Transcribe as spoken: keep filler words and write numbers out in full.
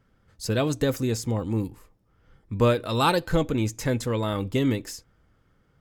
So that was definitely a smart move. But a lot of companies tend to rely on gimmicks